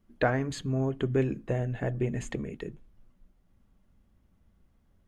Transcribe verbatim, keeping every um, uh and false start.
times more to build than had been estimated.